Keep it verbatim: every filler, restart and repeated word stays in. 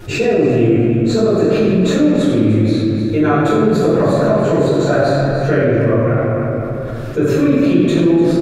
Sharing some of the key tools we use in our Tools for Cross-Cultural Success training program. The three key tools